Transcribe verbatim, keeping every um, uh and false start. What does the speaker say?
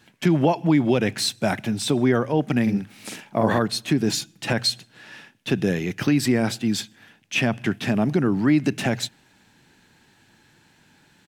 to what we would expect. And so we are opening our hearts to this text today, Ecclesiastes chapter ten. I'm going to read the text.